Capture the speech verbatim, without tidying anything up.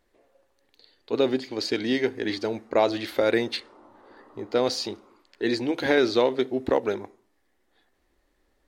Toda vez que você liga, eles dão um prazo diferente. Então, assim, eles nunca resolvem o problema.